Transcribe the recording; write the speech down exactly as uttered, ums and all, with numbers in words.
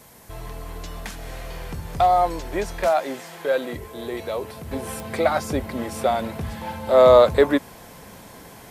Um, this car is fairly laid out. It's classic Nissan. Uh, every